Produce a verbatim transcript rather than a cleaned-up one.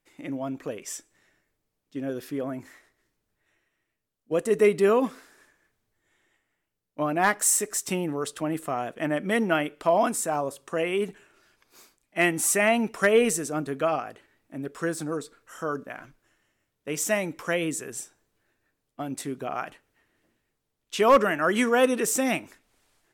in one place. Do you know the feeling? What did they do? Well, in Acts sixteen, verse twenty-five, and at midnight, Paul and Silas prayed and sang praises unto God, and the prisoners heard them. They sang praises unto God. Children, are you ready to sing?